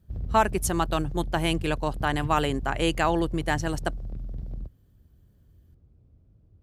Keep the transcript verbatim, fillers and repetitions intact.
harkitsematon, mutta henkilökohtainen valinta, eikä ollut mitään sellaista